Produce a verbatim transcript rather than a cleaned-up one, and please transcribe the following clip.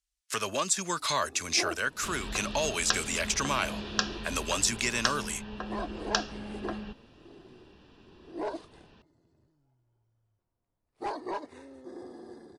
For the ones who work hard to ensure their crew can always go the extra mile, and the ones who get in early.